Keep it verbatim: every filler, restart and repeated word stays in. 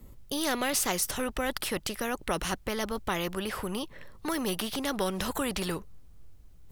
ই আমাৰ স্বাস্থ্যৰ ওপৰত ক্ষতিকাৰক প্ৰভাৱ পেলাব পাৰে বুলি শুনি মই মেগী কিনা বন্ধ কৰি দিলোঁ।